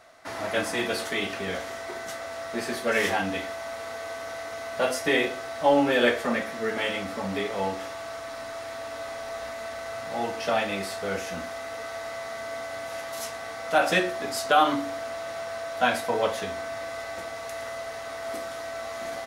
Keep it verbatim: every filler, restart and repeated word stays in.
I can see the speed here. This is very handy. That's the only electronic remaining from the old old Chinese version. That's it, it's done. Thanks for watching.